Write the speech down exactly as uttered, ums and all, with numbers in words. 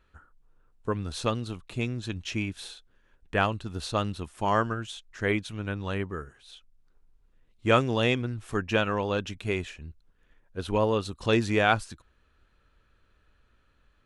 From the sons of kings and chiefs down to the sons of farmers, tradesmen, and laborers. Young laymen for general education, as well as ecclesiastical